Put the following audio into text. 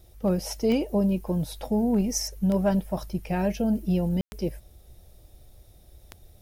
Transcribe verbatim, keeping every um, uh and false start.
Poste oni konstruis novan fortikaĵon iomete for.